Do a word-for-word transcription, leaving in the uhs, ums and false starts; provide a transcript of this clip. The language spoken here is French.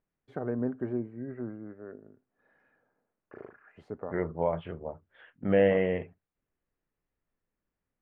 Sur les mails que j'ai vus, je, je, je sais Je pas. vois, je vois. Je sais pas. Mais